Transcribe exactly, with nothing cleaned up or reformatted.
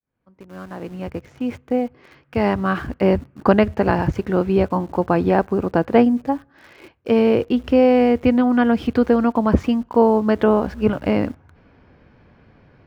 Continuidad, una avenida que existe, que además eh, conecta la ciclovía con Copayapo y Ruta treinta, eh, y que tiene una longitud de uno coma cinco metros, eh,